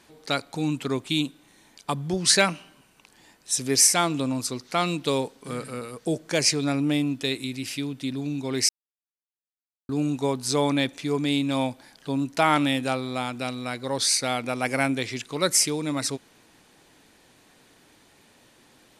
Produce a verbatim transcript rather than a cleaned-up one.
contro chi abusa, sversando non soltanto eh, occasionalmente i rifiuti lungo le lungo zone più o meno lontane dalla, dalla, grossa, dalla grande circolazione, ma